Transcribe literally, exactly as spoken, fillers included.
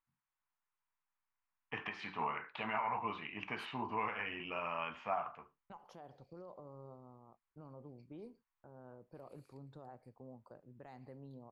E il tessitore, chiamiamolo così, il tessuto e il, il sarto. No, certo, quello eh, non ho dubbi, eh, però il punto è che comunque il brand è mio